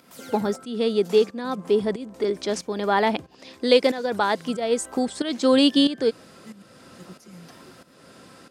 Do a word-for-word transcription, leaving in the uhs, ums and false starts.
पहुंचती है, ये देखना बेहद ही दिलचस्प होने वाला है। लेकिन अगर बात की जाए इस खूबसूरत जोड़ी की तो